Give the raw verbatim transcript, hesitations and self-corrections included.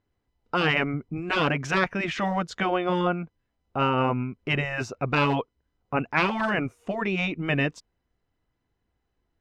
I am not exactly sure what's going on. Um, it is about an hour and forty-eight minutes